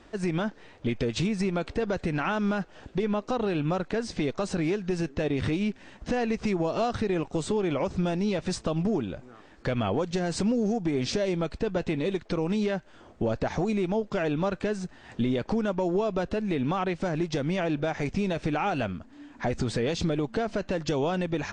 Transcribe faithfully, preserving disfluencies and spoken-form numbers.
لازمة لتجهيز مكتبة عامة بمقر المركز في قصر يلدز التاريخي ثالث وآخر القصور العثمانية في اسطنبول. كما وجه سموه بإنشاء مكتبة إلكترونية وتحويل موقع المركز ليكون بوابة للمعرفة لجميع الباحثين في العالم، حيث سيشمل كافة الجوانب